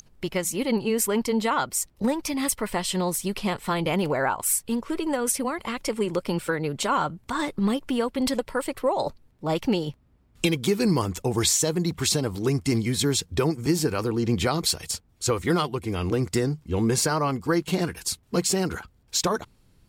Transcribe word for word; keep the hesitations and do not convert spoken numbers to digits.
Because you didn't use LinkedIn Jobs. LinkedIn has professionals you can't find anywhere else, including those who aren't actively looking for a new job, but might be open to the perfect role, like me. In a given month, over seventy percent of LinkedIn users don't visit other leading job sites. So if you're not looking on LinkedIn, you'll miss out on great candidates, like Sandra. Start